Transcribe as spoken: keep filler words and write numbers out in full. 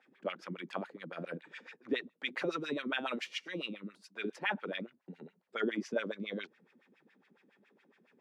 about somebody talking about it, that because of the amount of streams that it's happening, thirty-seven years